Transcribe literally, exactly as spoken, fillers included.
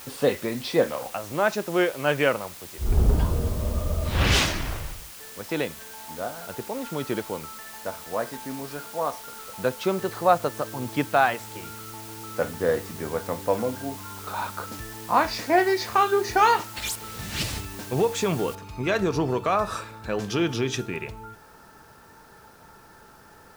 Sapien Channel. А значит, вы на верном пути. Василий, да? А ты помнишь мой телефон? Да хватит им уже хвастаться. Да чем тут хвастаться? Он китайский. Тогда я тебе в этом помогу. Как? В общем, вот, я держу в руках эл джи джи четыре.